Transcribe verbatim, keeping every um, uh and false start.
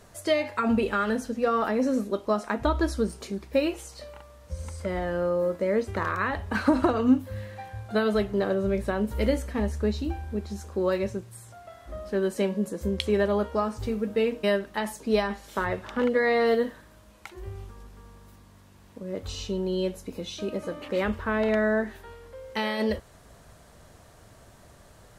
Stick, I'm gonna be honest with y'all, I guess this is lip gloss. I thought this was toothpaste, so there's that. um, but I was like, no, it doesn't make sense. It is kind of squishy, which is cool. I guess it's sort of the same consistency that a lip gloss tube would be. We have S P F five hundred, which she needs because she is a vampire. And